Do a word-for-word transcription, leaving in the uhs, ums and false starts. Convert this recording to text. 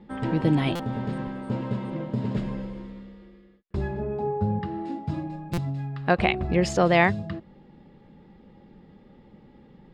through the night. Okay, you're still there?